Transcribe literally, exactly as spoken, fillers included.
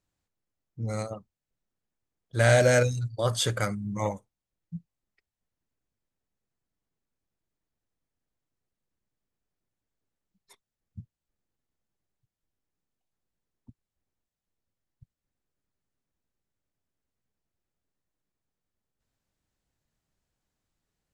آه. لا لا لا، الماتش كان نار.